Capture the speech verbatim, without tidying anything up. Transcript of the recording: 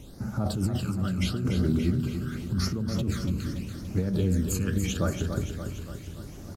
hatte sich an meinen Schulter gelehnt und schlummerte früh, während er sie zärtlich streichelte.